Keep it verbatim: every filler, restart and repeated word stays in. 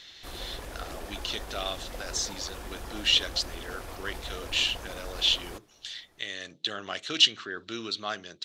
Uh, we kicked off that season with Boo Schexnayder, great coach at L S U. And during my coaching career, Boo was my mentor.